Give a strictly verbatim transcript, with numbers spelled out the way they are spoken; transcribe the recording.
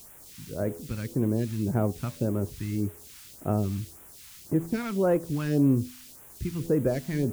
I, but I can imagine how tough that must be. Um, it's kind of like when people say backhanded